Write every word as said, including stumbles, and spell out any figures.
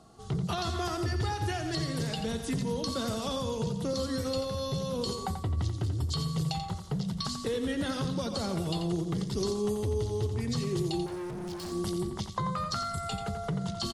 ọmọ mi gbọ́ tèmi ẹ̀bẹ̀ tí mo bẹ̀ ọ́ torí o. èmi náà ń gbọ́ táwọn òbí tó bí mi o.